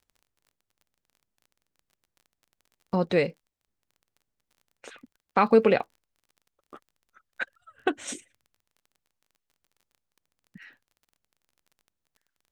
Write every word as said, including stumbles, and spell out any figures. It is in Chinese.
哦，对，发挥不了。